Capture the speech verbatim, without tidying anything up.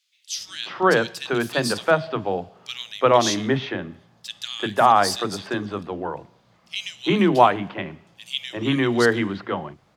trip to attend a festival, but on a mission to die for the sins of the world. He knew why he came, and he knew where he was going.